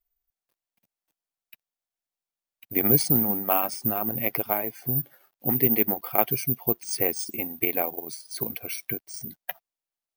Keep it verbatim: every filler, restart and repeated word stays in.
Wir müssen nun Maßnahmen ergreifen, um den demokratischen Prozess in Belarus zu unterstützen.